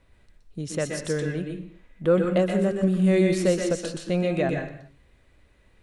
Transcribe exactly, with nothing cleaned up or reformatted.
he said sternly. "Don't ever let me hear you say such a thing again."